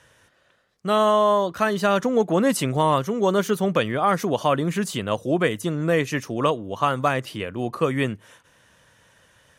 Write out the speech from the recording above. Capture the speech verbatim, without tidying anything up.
那看一下中国国内情况啊，中国呢是从本月二十五号零时起呢，湖北境内是除了武汉外铁路客运